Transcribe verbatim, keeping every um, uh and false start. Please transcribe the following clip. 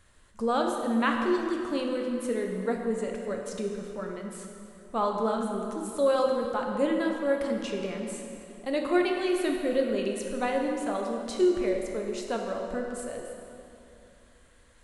Gloves immaculately clean were considered requisite for its due performance, while gloves a little soiled were thought good enough for a country dance, and accordingly some prudent ladies provided themselves with two pairs for their several purposes.